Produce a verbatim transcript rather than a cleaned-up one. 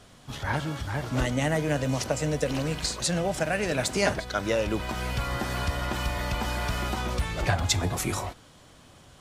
Raro, raro. Mañana hay una demostración de Thermomix. Es el nuevo Ferrari de las tías. Cambia de look. La noche me lo fijo.